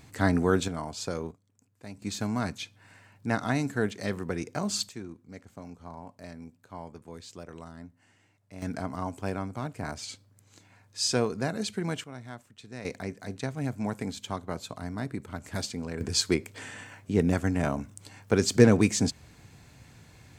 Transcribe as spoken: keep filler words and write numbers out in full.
kind words and all. So thank you so much. Now, I encourage everybody else to make a phone call and call the voice letter line, and um, I'll play it on the podcast. So that is pretty much what I have for today. I, I definitely have more things to talk about, so I might be podcasting later this week. You never know. But it's been a week since